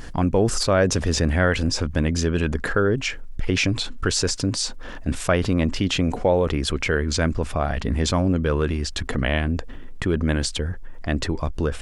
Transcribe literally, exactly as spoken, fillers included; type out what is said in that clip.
On both sides of his inheritance have been exhibited the courage, patience, persistence, and fighting and teaching qualities which are exemplified in his own abilities to command, to administer, and to uplift